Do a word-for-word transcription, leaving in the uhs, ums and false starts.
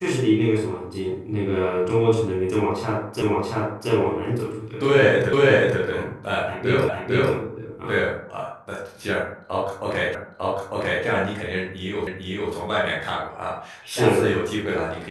确实离那个什么很近，那个中国城的名再往下，再往下，再往南走出。对对对对，哎，对对对啊，那这样 ，OK OK OK， 这样你肯定你有你有从外面看过啊，下次有机会了你可以。